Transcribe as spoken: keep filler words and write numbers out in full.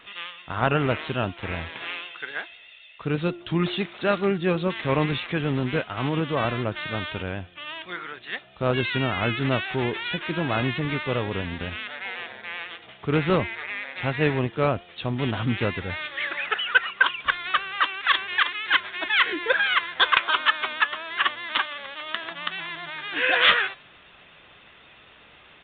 알을 낳지를 않더래. 그래? 그래서 둘씩 짝을 지어서 결혼도 시켜줬는데 아무래도 알을 낳지를 않더래. 왜 그러지? 그 아저씨는 알도 낳고 새끼도 많이 생길 거라고 그랬는데. 그래서 자세히 보니까 전부 남자더래.